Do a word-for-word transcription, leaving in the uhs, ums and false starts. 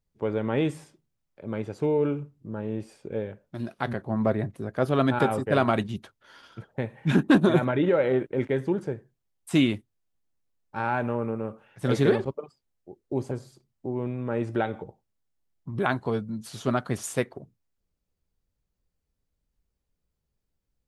Pues de maíz, eh, maíz azul, maíz... eh, En- Acá con variantes. Acá solamente ah, ok. existe el amarillito. El amarillo, el, el que es dulce. Sí. Ah, no, no, no. ¿Se nos El que sirve? nosotros u- usas un maíz blanco. Blanco. Eso suena que es seco.